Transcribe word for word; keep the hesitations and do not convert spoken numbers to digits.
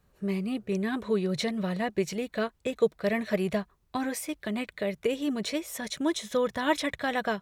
मैंने बिना भूयोजन वाला बिजली का एक उपकरण खरीदा और उसे कनेक्ट करते ही मुझे सचमुच जोरदार झटका लगा।